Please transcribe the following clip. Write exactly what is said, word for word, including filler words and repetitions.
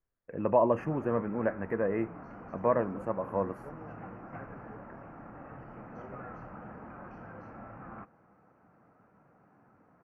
اللي بقلشوه زي ما بنقول احنا كده ايه، بره المسابقه خالص.